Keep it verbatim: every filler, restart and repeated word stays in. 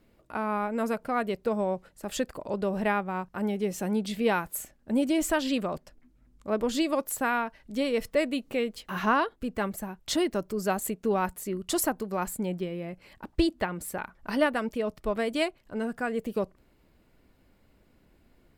a na základe toho sa všetko odohráva a nedieje sa nič viac. Nedieje sa život. Lebo život sa deje vtedy, keď, aha, pýtam sa, čo je to tu za situáciu, čo sa tu vlastne deje. A pýtam sa a hľadám tie odpovede a na základe tých odpovede